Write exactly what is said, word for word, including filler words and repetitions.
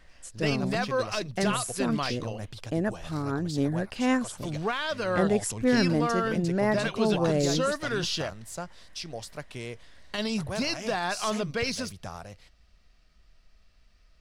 They never adopted Michael in a pond near her castle, rather and experimented in magical ways. Conservatorship. And he did that on the basis